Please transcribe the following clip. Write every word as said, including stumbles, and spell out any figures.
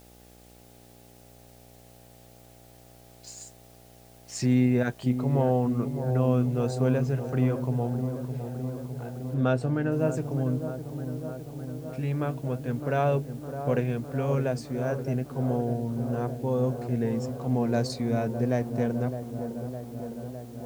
Sí, aquí como no, no, no suele hacer frío, como más o menos hace como un clima como templado. Por ejemplo, la ciudad tiene como un apodo que le dicen como la ciudad de la eterna